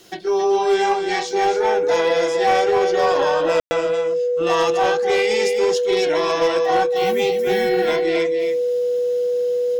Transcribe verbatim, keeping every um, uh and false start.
Ďujem niešmierné z Jeruzalem, láta Krisztus király, aki mit bűnögék,